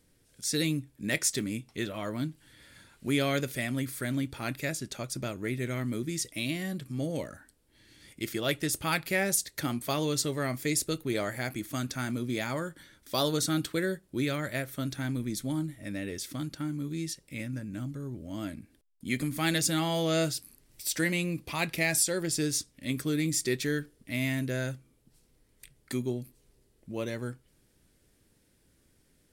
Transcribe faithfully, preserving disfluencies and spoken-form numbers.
Sitting next to me is Arwen. We are the family-friendly podcast that talks about rated R movies and more. If you like this podcast, come follow us over on Facebook. We are Happy Fun Time Movie Hour. Follow us on Twitter. We are at Funtime Movies one, and that is Funtime Movies and the number one. You can find us in all uh, streaming podcast services, including Stitcher and uh, Google, whatever.